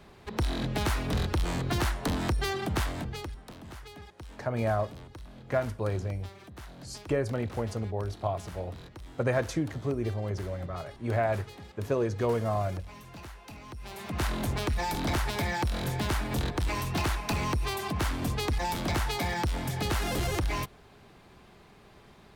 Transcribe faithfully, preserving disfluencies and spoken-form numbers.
Coming out, guns blazing, get as many points on the board as possible. But they had two completely different ways of going about it. You had the Phillies going on